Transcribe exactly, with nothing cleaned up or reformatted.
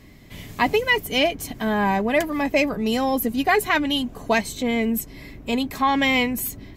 I think that's it. Uh, I went over my favorite meals. If you guys have any questions, any comments,